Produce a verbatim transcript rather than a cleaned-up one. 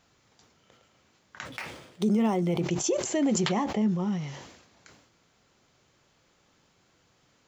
Генеральная репетиция на девятое мая.